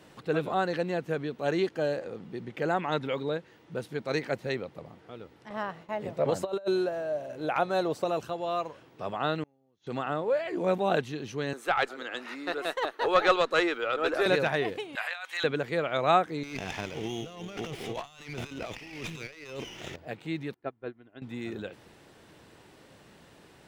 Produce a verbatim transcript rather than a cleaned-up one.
مختلف. انا غنيتها بطريقه بكلام عاد العقله بس بطريقه هيبه طبعا. حلو. ها حلو. طبعاً. وصل العمل وصل الخبر طبعا وسمعه وضاج شوي انزعج من عندي بس هو قلبه طيب. نوجه له تحيه. تحياتي له بالاخير عراقي. حلو. واني مثل اخوه صغير اكيد يتقبل من عندي.